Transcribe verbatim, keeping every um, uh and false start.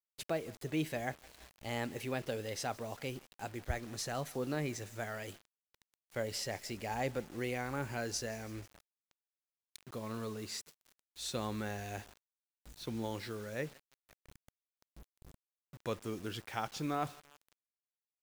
Despite, to be fair, um, if you went out with ASAP Rocky, I'd be pregnant myself, wouldn't I? He's a very, very sexy guy. But Rihanna has um, gone and released some uh, some lingerie. But the, there's a catch in that.